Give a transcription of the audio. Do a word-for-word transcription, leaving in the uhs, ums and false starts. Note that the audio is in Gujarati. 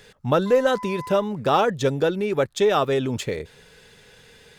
મલ્લેલા તીર્થમ ગાઢ જંગલની વચ્ચે આવેલું છે.